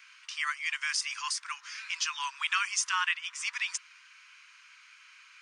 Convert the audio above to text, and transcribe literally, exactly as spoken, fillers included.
here at University Hospital in Geelong. We know he started exhibiting